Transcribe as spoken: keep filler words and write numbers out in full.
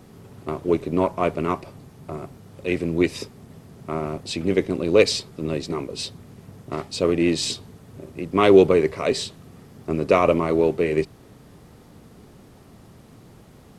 uh, we could not open up uh, even with uh, significantly less than these numbers. Uh, so it is, it may well be the case, and the data may well bear this.